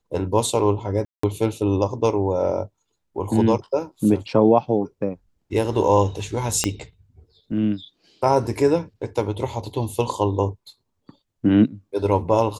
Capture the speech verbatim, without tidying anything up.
البصل والحاجات والفلفل الأخضر و- امم. والخضار ده في الفرن. بتشوحه وبتاع. ياخدوا اه تشويحة سيكة. امم. بعد كده انت بتروح حاططهم في الخلاط. امم. اضرب بقى